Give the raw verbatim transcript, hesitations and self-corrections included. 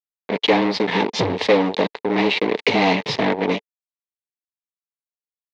a Jones and Hanson film declaration of care ceremony.